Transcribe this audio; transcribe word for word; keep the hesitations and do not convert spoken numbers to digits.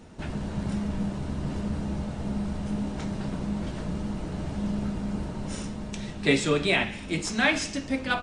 Okay, so again, it's nice to pick up